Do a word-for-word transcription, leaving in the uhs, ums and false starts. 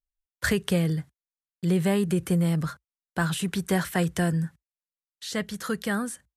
Préquel, l'éveil des ténèbres, par Jupiter Phaeton. Chapitre quinze.